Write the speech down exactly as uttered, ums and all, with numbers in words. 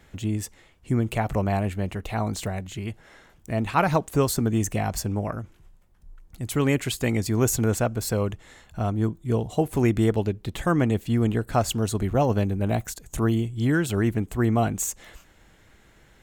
human capital management or talent strategy, and how to help fill some of these gaps and more. It's really interesting as you listen to this episode, um, you'll, you'll hopefully be able to determine if you and your customers will be relevant in the next three years or even three months.